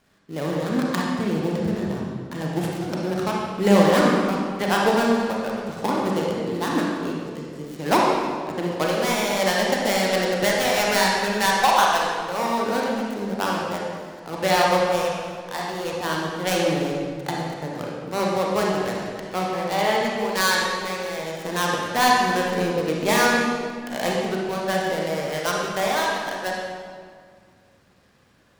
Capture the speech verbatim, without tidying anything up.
לעולם אל תעירו את הבן אדם על הגוף שלך, לעולם, זה רק אומר נכון, וזה למה? זה לא, אתם יכולים ללכת ולדבר מאחורה, אבל לא להגיד שום דבר יותר, הרבה אהבות אני את המקרה עם הגדול. בואו נדבר. אלה לי תמונה לפני שנה וקצת, תמונה שלי בגד ים, הייתי בתמונה של רמתי דייר,